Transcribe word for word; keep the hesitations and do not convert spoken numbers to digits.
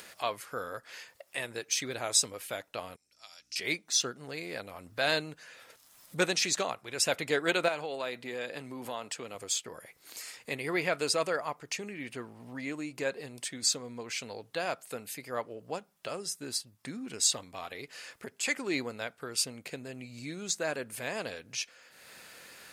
of her, and that she would have some effect on uh, Jake, certainly, and on Ben. But then she's gone. We just have to get rid of that whole idea and move on to another story. And here we have this other opportunity to really get into some emotional depth and figure out, well, what does this do to somebody, particularly when that person can then use that advantage